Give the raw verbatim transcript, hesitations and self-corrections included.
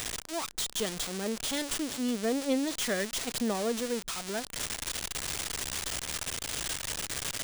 What, gentlemen, can't we even, in the church, acknowledge a republic?